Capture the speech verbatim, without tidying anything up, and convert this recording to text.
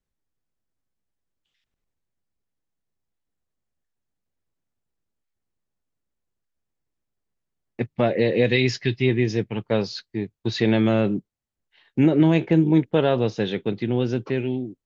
Epá, é- era isso que eu tinha a dizer, por acaso, que, que o cinema n- não é que ande muito parado, ou seja, continuas a ter o,